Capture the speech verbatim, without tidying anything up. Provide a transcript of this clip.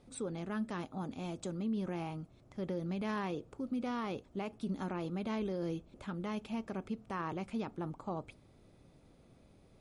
ส่วนในร่างกายอ่อนแอจนไม่มีแรงเธอเดินไม่ได้พูดไม่ได้และกินอะไรไม่ได้เลยทำได้แค่กระพริบตาและขยับลำคอ